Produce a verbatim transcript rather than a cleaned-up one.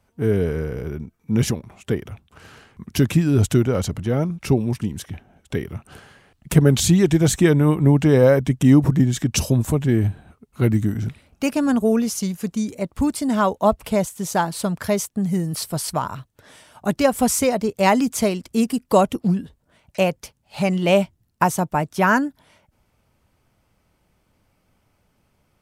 øh, nationstater. Tyrkiet har støttet Aserbajdsjan, to muslimske stater. Kan man sige, at det, der sker nu, nu det er, at det geopolitiske trumfer det religiøse? Det kan man roligt sige, fordi at Putin har jo opkastet sig som kristenhedens forsvarer. Og derfor ser det ærligt talt ikke godt ud, at han lader Aserbajdsjan